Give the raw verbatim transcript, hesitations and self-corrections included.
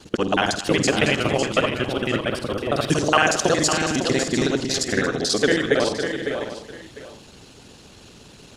For the last twenty times, the last twenty times, you can't do it. It's terrible. So there you go.